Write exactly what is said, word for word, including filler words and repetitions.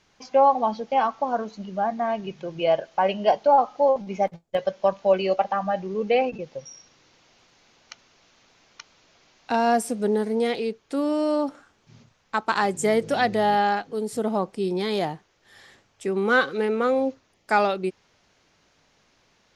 dong, maksudnya aku harus gimana gitu, biar paling nggak tuh aku bisa dapet portfolio pertama dulu deh gitu. Eh, sebenarnya itu apa aja itu ada unsur hokinya ya. Cuma memang kalau